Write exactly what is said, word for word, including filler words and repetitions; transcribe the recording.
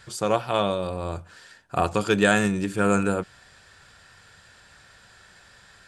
بصراحة اعتقد يعني ان دي فعلا لعبة